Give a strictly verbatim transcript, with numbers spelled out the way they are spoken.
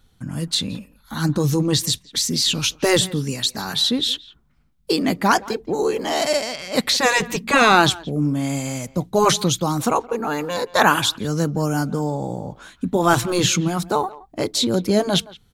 Έτσι, αν το δούμε στις, στις σωστές του διαστάσεις, είναι κάτι που είναι εξαιρετικά, ας πούμε, το κόστος του ανθρώπινο είναι τεράστιο, δεν μπορεί να το υποβαθμίσουμε αυτό, έτσι, ότι ένας